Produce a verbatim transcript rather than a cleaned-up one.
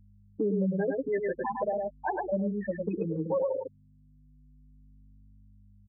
to the most years of access of any country in the world.